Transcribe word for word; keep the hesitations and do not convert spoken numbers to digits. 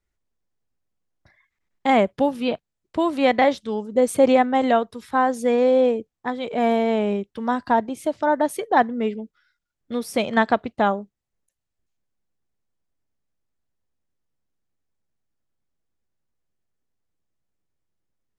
É, por via, por via das dúvidas, seria melhor tu fazer, a gen- é, tu marcar de ser fora da cidade mesmo, no, cen- na capital.